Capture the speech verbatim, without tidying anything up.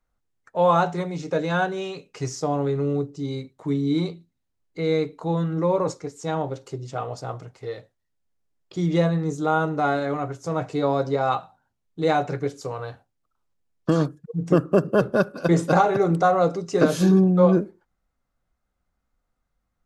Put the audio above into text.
Ho altri amici italiani che sono venuti qui e con loro scherziamo perché diciamo sempre che chi viene in Islanda è una persona che odia le altre persone. Mm. Per stare lontano da tutti e da tutto.